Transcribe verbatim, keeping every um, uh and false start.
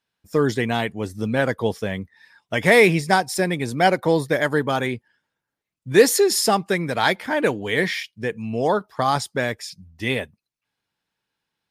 Thursday night was the medical thing. Like, hey, he's not sending his medicals to everybody. This is something that I kind of wish that more prospects did.